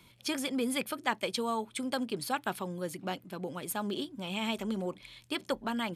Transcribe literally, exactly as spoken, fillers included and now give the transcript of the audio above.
Trước diễn biến dịch phức tạp tại châu Âu, Trung tâm Kiểm soát và Phòng ngừa Dịch bệnh và Bộ Ngoại giao Mỹ ngày hai mươi hai tháng mười một tiếp tục ban hành